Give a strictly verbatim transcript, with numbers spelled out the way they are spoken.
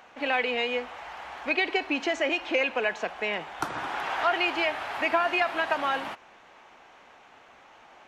खिलाड़ी हैं ये, विकेट के पीछे से ही खेल पलट सकते हैं। और लीजिए, दिखा दिया अपना कमाल।